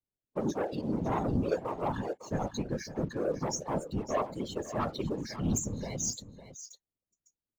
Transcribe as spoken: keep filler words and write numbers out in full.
Und bei ihnen wollen wir aber halbfertige Stücke bis auf die wirkliche Fertigung schließen lässt.